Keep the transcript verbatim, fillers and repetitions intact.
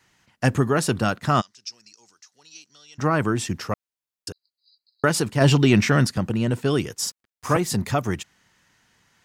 at Progressive dot com to join the over twenty-eight million drivers who trust Progressive Casualty Insurance Company and Affiliates. Price and coverage